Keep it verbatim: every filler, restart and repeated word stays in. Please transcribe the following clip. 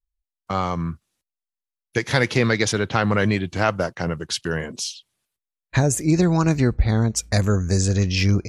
um, that kind of came, I guess, at a time when I needed to have that kind of experience. Has either one of your parents ever visited you